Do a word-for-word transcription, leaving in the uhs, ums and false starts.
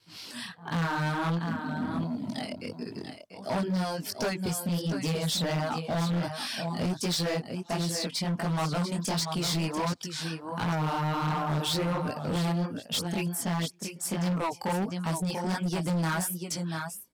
A, a on v tej piesni ide, že on ide, že tá Ševčenka má veľmi ťažký život a žil len tridsaťsedem rokov a z nich len jedenásť